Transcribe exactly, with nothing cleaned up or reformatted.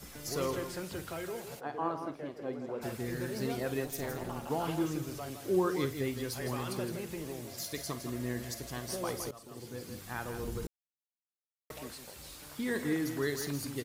So, I honestly can't tell you whether there's any evidence there of wrongdoing, or if they just wanted to stick something in there just to kind of spice it up a little bit and add a little bit. Here is where it seems to get